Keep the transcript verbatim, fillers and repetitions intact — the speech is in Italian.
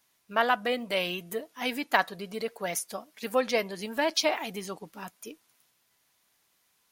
Ma la Band Aid ha evitato di dire questo, rivolgendosi invece ai disoccupati.